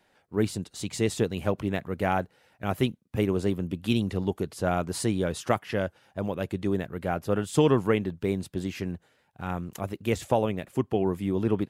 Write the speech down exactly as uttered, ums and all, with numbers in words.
recent success certainly helped in that regard. And I think Peter was even beginning to look at uh, the C E O structure and what they could do in that regard. So it had sort of rendered Ben's position, um, I think, guess following that football review, a little bit